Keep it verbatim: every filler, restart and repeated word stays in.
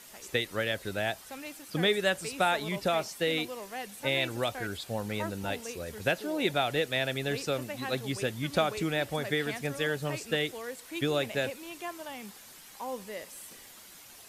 State right after that. So maybe that's a spot, Utah State and Rutgers for me in the night slate. But that's really about it, man. I mean, there's some, like you said, Utah two and a half point favorites against Arizona State. Feel like that. All this.